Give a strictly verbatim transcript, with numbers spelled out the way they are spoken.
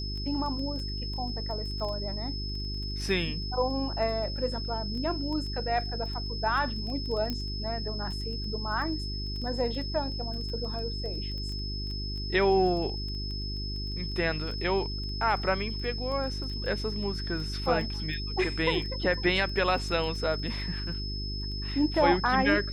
tem uma música que conta aquela história, né? Sim. Então, é, por exemplo, a minha música da época da faculdade, muito antes, né, de eu nascer e tudo mais, mas é Gitã, que é uma música do Raul Seixas. Eu entendo. Eu ah, pra mim pegou essas, essas músicas funks mesmo, que é bem, que é bem apelação, sabe? Então, foi o que aí... me